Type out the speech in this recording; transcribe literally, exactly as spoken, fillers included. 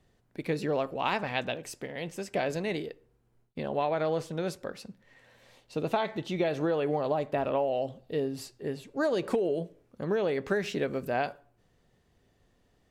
because you're like, well, I haven't had that experience. This guy's an idiot. You know, why would I listen to this person? So the fact that you guys really weren't like that at all is is really cool. I'm really appreciative of that.